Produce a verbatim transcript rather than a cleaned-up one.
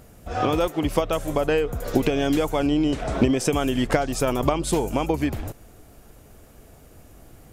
Unaweza kulifuata afu baadaye utaniambia kwa nini nimesema nilikali sana. Bamso, mambo vipi?